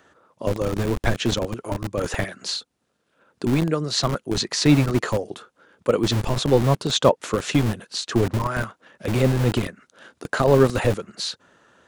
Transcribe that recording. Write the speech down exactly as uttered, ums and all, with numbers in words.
although there were patches of it on both hands. The wind on the summit was exceedingly cold, but it was impossible not to stop for a few minutes to admire, again and again, the colour of the heavens,